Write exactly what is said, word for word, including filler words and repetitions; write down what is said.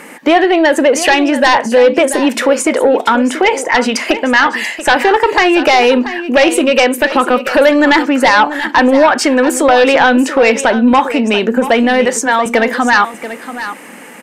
The other thing that's a bit strange is that the bits that you've twisted all untwist as you take them out. So I feel like I'm playing a game, racing against the clock of pulling the nappies out and watching them slowly untwist, like mocking me because they know the smell's going to come out.